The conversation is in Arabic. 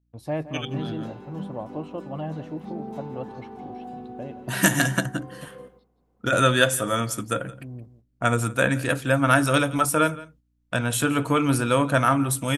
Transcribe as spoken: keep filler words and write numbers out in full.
من ساعة ما نزل ألفين وسبعتاشر وأنا قاعد أشوفه لحد دلوقتي ما شفتوش، أنت متخيل؟ لا ده بيحصل، انا مصدقك. مم. انا صدقني في افلام، انا عايز اقول لك مثلا، انا شيرلوك هولمز اللي هو كان عامله اسمه ايه